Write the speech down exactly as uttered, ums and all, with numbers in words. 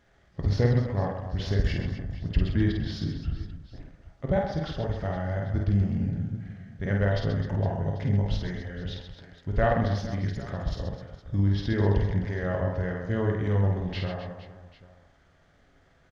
For the seven o'clock reception, which was business suit. About six forty-five, the dean, the ambassador Nicaragua, came upstairs without Missus Diaz de Casa, who is still taking care of their very ill little child.